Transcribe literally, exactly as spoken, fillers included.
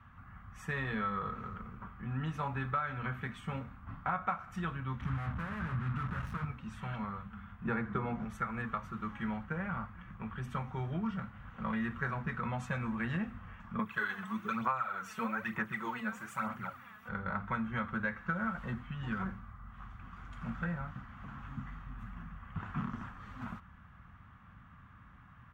c'est euh, une mise en débat, une réflexion à partir du documentaire et des deux personnes qui sont euh, directement concernées par ce documentaire. Donc Christian Caurouge, alors il est présenté comme ancien ouvrier, donc euh, il vous donnera, euh, si on a des catégories assez simples, euh, un point de vue un peu d'acteur, et puis... Euh, montrez, hein.